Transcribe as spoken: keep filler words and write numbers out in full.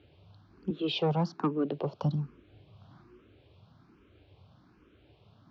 Еще раз погоду повтори.